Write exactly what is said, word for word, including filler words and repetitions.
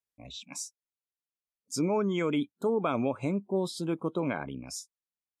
お願いします。都合により当番を変更することがあります。